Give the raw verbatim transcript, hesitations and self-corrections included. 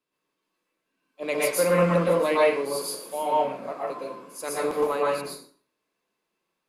An experimental flight was formed at the Central Flying